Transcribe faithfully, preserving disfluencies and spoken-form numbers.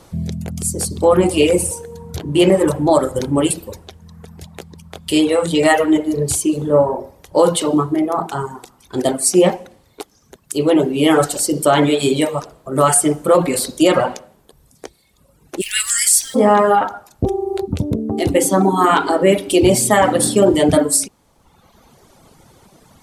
se supone que es, viene de los moros, de los moriscos, que ellos llegaron en el siglo ocho más o menos a Andalucía y bueno, vivieron ochocientos años y ellos lo hacen propio, su tierra. Y luego de eso ya empezamos a, a ver que en esa región de Andalucía